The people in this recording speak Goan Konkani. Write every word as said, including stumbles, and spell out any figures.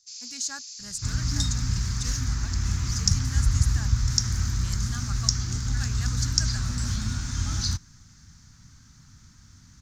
देशात रेस्टॉरंटाच्या मेन्यूचेर म्हाका टीव्हीचे जिन्नस दिसतात तेन्ना म्हाका ओबूक आयिल्ल्या भशेन जाता.